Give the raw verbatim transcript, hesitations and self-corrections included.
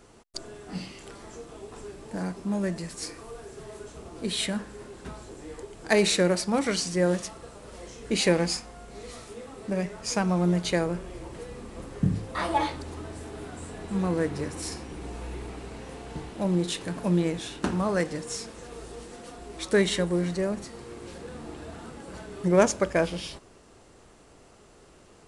Так, молодец. Еще. А еще раз можешь сделать? Еще раз. Давай, с самого начала. Молодец. Умничка, умеешь. Молодец. Что еще будешь делать? Глаз покажешь?